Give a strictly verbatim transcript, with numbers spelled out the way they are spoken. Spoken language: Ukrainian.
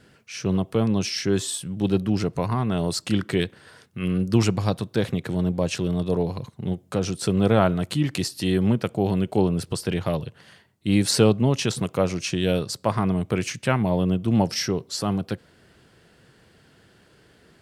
що, напевно, щось буде дуже погане, оскільки дуже багато техніки вони бачили на дорогах. Ну, кажуть, це нереальна кількість, і ми такого ніколи не спостерігали. І все одно, чесно кажучи, я з поганими перечуттями, але не думав, що саме так.